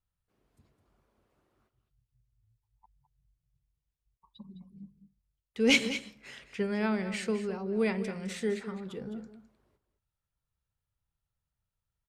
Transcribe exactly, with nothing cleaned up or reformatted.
对，真的让人受不了，污染整个市场，我觉得。